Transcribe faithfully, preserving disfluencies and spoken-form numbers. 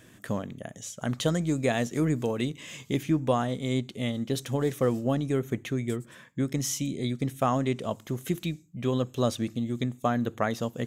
coin, guys. I'm telling you guys, everybody, if you buy it and just hold it for one year, for two year, you can see you can find it up to fifty dollar plus. We can you can find the price of